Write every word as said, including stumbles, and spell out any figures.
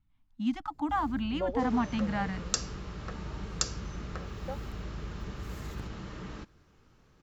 இதுக்கு கூட அவர் லீவு தர மாட்டேங்கிறாரு.